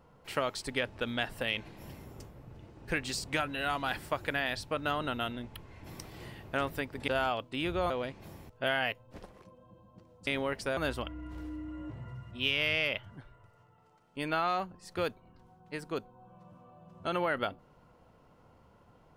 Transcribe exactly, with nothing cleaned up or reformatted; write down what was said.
trucks to get the methane. Could have just gotten it on my fucking ass, but no, no, no, no. I don't think the get out. Do you go away? All right. Game works out on this one. Yeah. You know, it's good. It's good. Don't worry about it.